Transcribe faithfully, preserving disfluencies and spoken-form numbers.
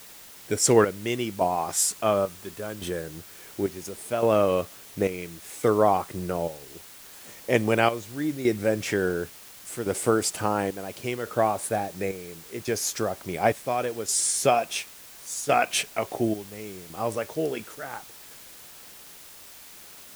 the sort of mini-boss of the dungeon, which is a fellow named Thurok Null. And when I was reading the adventure for the first time and I came across that name, it just struck me. I thought it was such, such a cool name. I was like, holy crap.